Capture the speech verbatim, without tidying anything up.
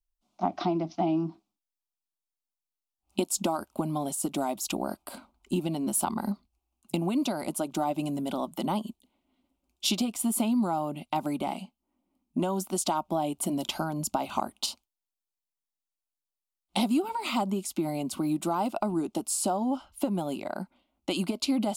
that kind of thing. It's dark when Melissa drives to work, even in the summer. In winter, it's like driving in the middle of the night. She takes the same road every day, knows the stoplights and the turns by heart. Have you ever had the experience where you drive a route that's so familiar that you get to your destination